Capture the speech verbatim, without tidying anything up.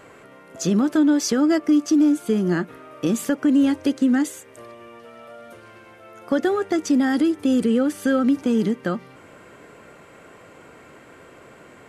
地元の小学いちねん生が遠足にやってきます。子どもたちの歩いている様子を見ていると、